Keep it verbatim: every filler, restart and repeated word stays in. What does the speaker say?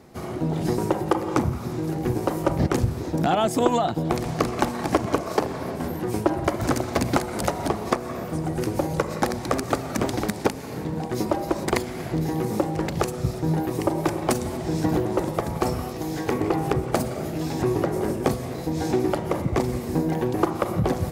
알았어, 올라.